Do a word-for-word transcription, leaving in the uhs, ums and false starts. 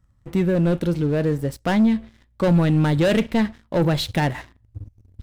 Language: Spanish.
en otros lugares de España, como en Mallorca o Baixcara.